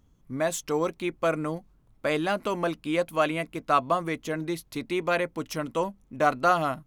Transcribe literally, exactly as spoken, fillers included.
ਮੈਂ store keeper ਨੂੰ ਪਹਿਲਾਂ ਤੋਂ ਮਲਕੀਅਤ ਵਾਲੀਆਂ ਕਿਤਾਬਾਂ ਵੇਚਣ ਦੀ ਸਥਿਤੀ ਬਾਰੇ ਪੁੱਛਣ ਤੋਂ ਡਰਦਾ ਹਾਂ।